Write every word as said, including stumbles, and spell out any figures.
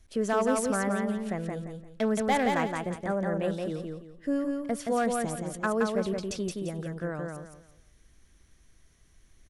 She was always smiling and friendly, and was better liked than Eleanor Mayhew, who, as Flora said, was always ready to tease the younger girls.